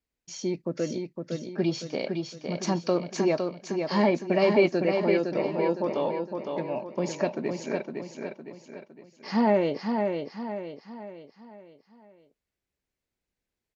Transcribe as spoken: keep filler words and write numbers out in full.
しいことにびっくりして、まあ、ちゃんと次は、次は、はい、プライベートで来ようと思うほど、でも美味しかったです。はい、はい、はい、はい。